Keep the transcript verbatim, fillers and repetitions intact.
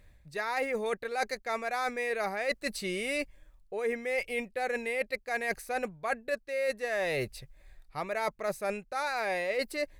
जाहि होटलक कमरामे रहैत छी ओहिमे इंटरनेट कनेक्शन बड्ड तेज अछि। हमरा प्रसन्नता अछि